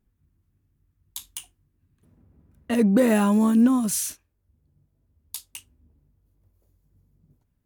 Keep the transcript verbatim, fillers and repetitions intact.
Ẹgbẹ́ àwọn nọ́ọ̀sì